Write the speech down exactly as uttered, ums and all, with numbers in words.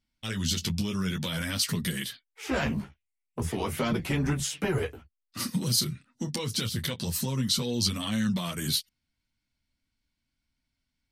He was just obliterated by an astral gate. Shame. I thought I found a kindred spirit. Listen, we're both just a couple of floating souls in iron bodies.